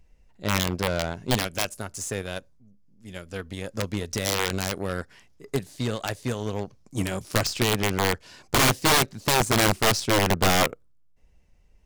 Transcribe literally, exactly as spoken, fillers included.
And, uh, you know, that's not to say that, you know, there be a, there'll be a day or a night where it feel I feel a little, you know, frustrated, or, but I feel like the things that I'm frustrated about